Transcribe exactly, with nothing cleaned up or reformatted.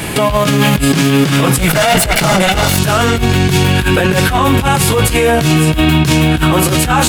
und die Welt kann eröffnen, wenn der Kompass rotiert. Unsere Taschen